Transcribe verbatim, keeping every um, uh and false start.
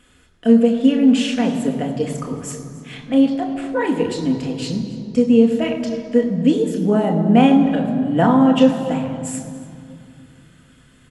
overhearing shreds of their discourse, made a private notation to the effect that these were men of large affairs.